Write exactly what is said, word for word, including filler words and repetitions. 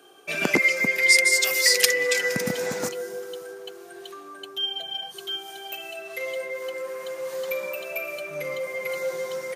Some stuff's returned.